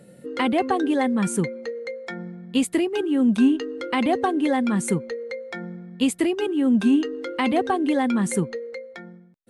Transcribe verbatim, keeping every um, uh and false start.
Ada panggilan masuk. Istri Min Yoongi, ada panggilan masuk. Istri Min Yoongi, ada panggilan masuk.